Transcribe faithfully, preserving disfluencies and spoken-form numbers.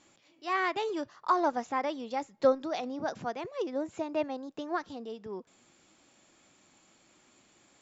Yeah, then you all of a sudden you just don't do any work for them. Why you don't send them anything? What can they do?